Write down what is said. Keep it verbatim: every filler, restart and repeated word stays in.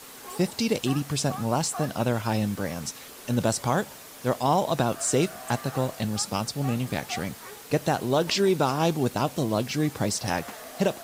fifty to eighty percent less than other high-end brands. And the best part? They're all about safe, ethical, and responsible manufacturing. Get that luxury vibe without the luxury price tag. Hit up